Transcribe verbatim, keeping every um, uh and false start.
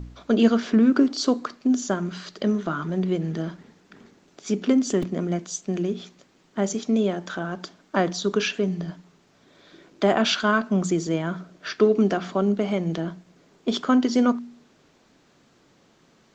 und ihre Flügel zuckten sanft im warmen Winde. Sie blinzelten im letzten Licht, als ich näher trat, allzu geschwinde. Da erschraken sie sehr, stoben davon behende. Ich konnte sie nur